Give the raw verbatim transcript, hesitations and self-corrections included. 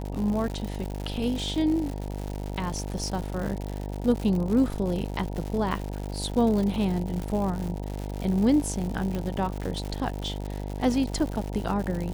"Mortification?" asked the sufferer, looking ruefully at the black, swollen hand and forearm, and wincing under the doctor's touch as he took up the artery